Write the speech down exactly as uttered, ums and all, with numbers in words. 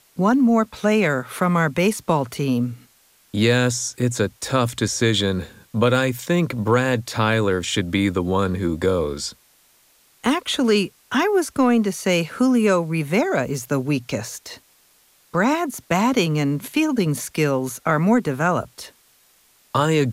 One more player from our baseball team. Yes, it's a tough decision, but I think Brad Tyler should be the one who goes. Actually, I was going to say Julio Rivera is the weakest. Brad's batting and fielding skills are more developed. I agree.